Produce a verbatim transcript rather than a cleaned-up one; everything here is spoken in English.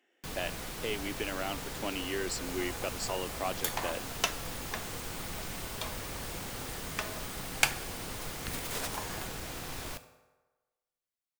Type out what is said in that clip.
that, hey, we've been around for twenty years and we've got a solid project that